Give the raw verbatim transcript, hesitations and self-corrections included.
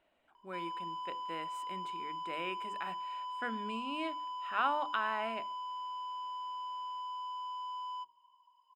where you can fit this into your day. Because I, for me, how I